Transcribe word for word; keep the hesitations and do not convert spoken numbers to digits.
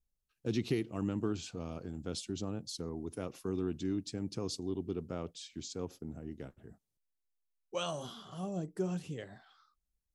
educate our members uh, and investors on it. So without further ado, Tim, tell us a little bit about yourself and how you got here. Well, how I got here.